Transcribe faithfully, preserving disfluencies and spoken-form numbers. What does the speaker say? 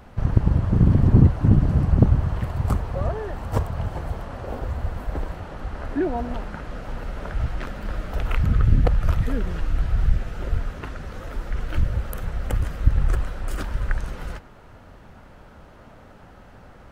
Клёвно.